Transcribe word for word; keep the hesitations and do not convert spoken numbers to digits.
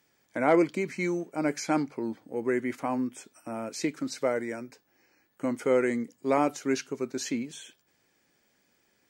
And I will give you an example of where we found a sequence variant conferring large risk of a disease.